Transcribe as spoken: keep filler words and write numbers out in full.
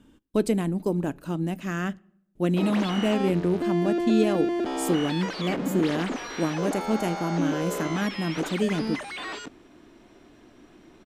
พจนานุกรม ดอท คอม นะคะวันนี้น้องๆได้เรียนรู้คำว่าเที่ยวสวนและเสือหวังว่าจะเข้าใจความหมายสามารถนำไปใช้ได้อย่างถูก